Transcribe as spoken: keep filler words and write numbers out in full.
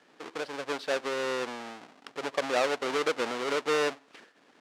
la sensación sea que, que hemos cambiado algo, pero yo creo que no, yo creo que